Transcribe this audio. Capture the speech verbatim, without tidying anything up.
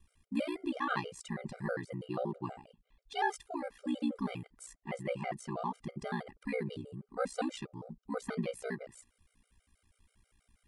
Then the eyes turned to hers in the old way, just for a fleeting glance, as they had so often done at prayer meeting, or sociable, or Sunday service.